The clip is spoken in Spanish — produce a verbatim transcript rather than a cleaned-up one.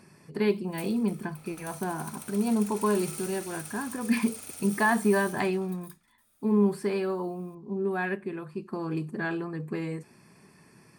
trekking ahí, mientras que vas a, aprendiendo un poco de la historia por acá. Creo que en cada ciudad hay un, un museo, un, un lugar arqueológico literal donde puedes